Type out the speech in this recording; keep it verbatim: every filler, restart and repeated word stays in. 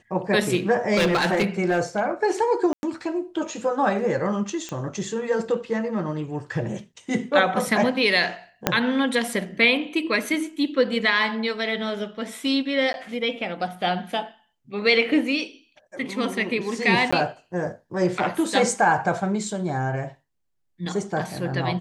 Ho capito. Così, E in poi effetti parti. la star... Pensavo che un vulcanetto ci fosse. No, è vero, non ci sono. Ci sono gli altopiani, ma non i vulcanetti. Allora, possiamo dire, hanno già serpenti, qualsiasi tipo di ragno velenoso possibile, direi che hanno abbastanza. Va bene così? Se ci fossero anche Mm, i Sì, vulcani, infatti, eh, ma infatti, tu sei basta. stata, fammi sognare. Sei No, stata? No, no. assolutamente